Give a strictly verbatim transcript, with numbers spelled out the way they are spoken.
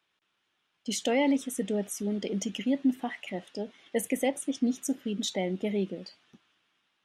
Die steuerliche Situation der integrierten Fachkräfte ist gesetzlich nicht zufriedenstellend geregelt.